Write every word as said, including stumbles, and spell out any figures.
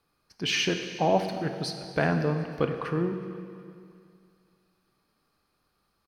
The ship after it was abandoned by the crew.